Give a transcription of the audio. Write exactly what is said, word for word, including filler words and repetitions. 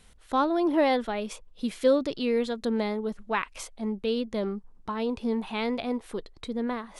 Following her advice, he filled the ears of the men with wax and bade them bind him hand and foot to the mast.